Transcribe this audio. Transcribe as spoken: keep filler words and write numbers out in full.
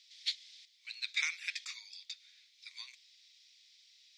When the pan had cooled, the monk